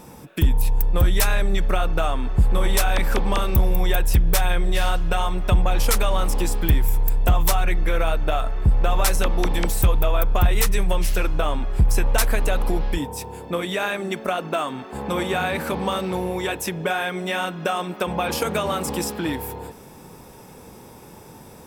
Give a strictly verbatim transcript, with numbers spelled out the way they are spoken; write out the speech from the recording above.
пить, но я им не продам, но я их обману, я тебя им не отдам. Там большой голландский сплив, товары, города. Давай забудем все, давай поедем в Амстердам. Все так хотят купить, но я им не продам, но я их обману, я тебя им не отдам. Там большой голландский сплив,